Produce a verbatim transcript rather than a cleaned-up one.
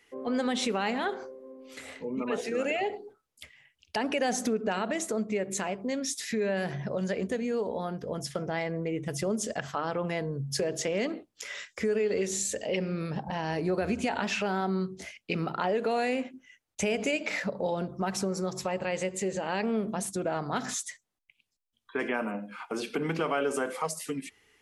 Om Namah Shivaya. Om Namah Shivaya. Danke, dass du da bist und dir Zeit nimmst für unser Interview und uns von deinen Meditationserfahrungen zu erzählen. Kyrill ist im äh, Yoga Vidya Ashram im Allgäu tätig und magst du uns noch zwei, drei Sätze sagen, was du da machst? Sehr gerne. Also ich bin mittlerweile seit fast fünf